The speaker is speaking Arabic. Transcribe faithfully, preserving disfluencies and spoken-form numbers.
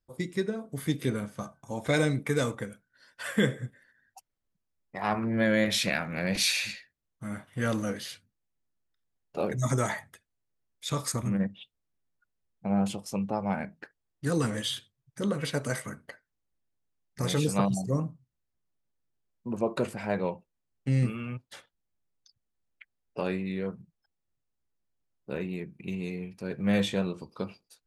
في كده وفي كده، فهو فعلا كده او كده. يا عم ماشي يا عم ماشي. آه، يلا يا باشا. كده طيب واحد واحد. مش هخسر أنا. ماشي. انا شخصنتها معاك. يلا يا باشا. يلا يا باشا، هات اخرك. انت عشان ماشي لسه انا خسران. بفكر في حاجة اهو. امم مم، طيب. طيب ايه طيب ماشي يلا فكرت.